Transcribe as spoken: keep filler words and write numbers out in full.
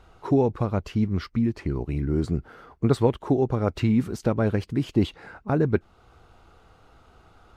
kooperativen Spieltheorie lösen. Und das Wort kooperativ ist dabei recht wichtig. Alle